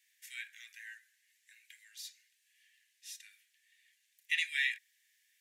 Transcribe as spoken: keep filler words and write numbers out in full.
foot out there indoors and stuff. Anyway,